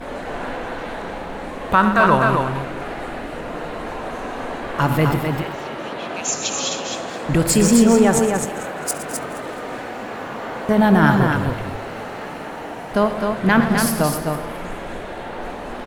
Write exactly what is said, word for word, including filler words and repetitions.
Pantaloni. Avved. Docizího jazyka. Na náhodu. To, to, na místo.